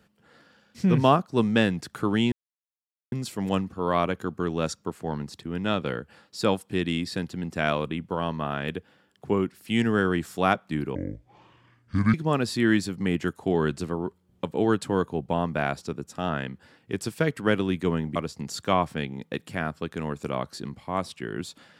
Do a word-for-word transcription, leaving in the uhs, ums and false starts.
The mock lament careens from one parodic or burlesque performance to another. Self-pity, sentimentality, bromide, quote, funerary flapdoodle. Hitting on a series of major chords of, a, of oratorical bombast of the time, its effect readily going Protestant scoffing at Catholic and Orthodox impostures,